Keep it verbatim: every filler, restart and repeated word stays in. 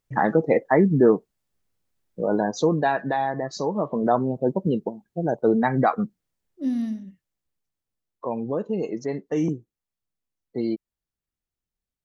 Hải có thể thấy được gọi là số đa đa đa số hơn phần đông nha, theo góc nhìn của Hải đó là từ năng động. Ừ. Còn với thế hệ Gen Y thì